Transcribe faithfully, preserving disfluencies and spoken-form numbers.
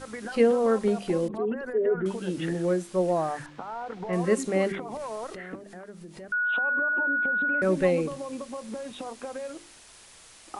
Kill or be killed, eat or be eaten was the law, and this man down out of the depths obeyed.